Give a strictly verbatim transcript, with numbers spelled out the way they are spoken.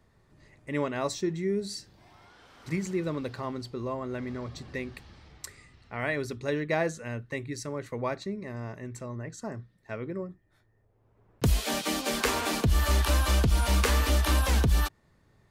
anyone else should use, please leave them in the comments below and let me know what you think. All right, it was a pleasure, guys. Uh, thank you so much for watching. Uh, until next time, have a good one.